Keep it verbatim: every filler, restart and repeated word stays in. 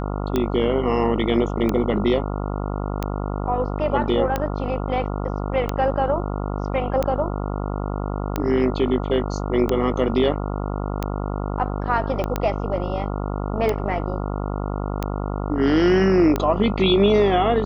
ठीक है, हाँ ऑरिगेनो स्प्रिंकल कर दिया। और उसके कर बाद दिया। थोड़ा सा चिली फ्लेक्स स्प्रिंकल करो, स्प्रिंकल करो। हम्म चिली फ्लेक्स स्प्रिंकल हाँ कर दिया। अब खा के देखो कैसी बनी है मिल्क मैगी। हम्म काफी क्रीमी है यार।